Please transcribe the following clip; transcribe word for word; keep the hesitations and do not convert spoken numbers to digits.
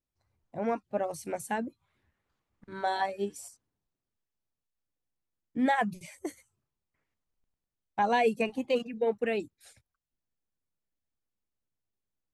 É uma próxima, sabe? Mas nada. Fala aí, o que é que tem de bom por aí?